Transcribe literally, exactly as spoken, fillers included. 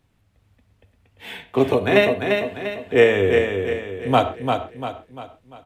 ことね。えー、まあまあまあまあまあ